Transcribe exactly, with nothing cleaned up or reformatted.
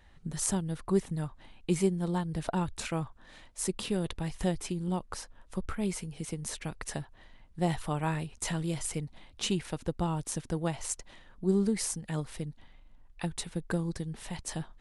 The son of Gwyddno is in the land of Artro, secured by thirteen locks for praising his instructor. Therefore I, Taliesin, chief of the bards of the west, will loosen Elphin out of a golden fetter.